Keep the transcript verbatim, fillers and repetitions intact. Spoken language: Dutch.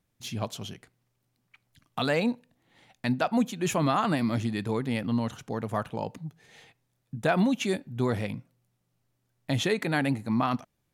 had zoals ik. Alleen, en dat moet je dus van me aannemen als je dit hoort en je hebt nog nooit gesport of hard gelopen. Daar moet je doorheen. En zeker na denk ik een maand